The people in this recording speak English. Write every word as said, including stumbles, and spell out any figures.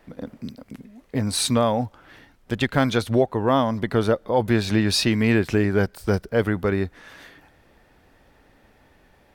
in snow that you can't just walk around, because obviously you see immediately that that everybody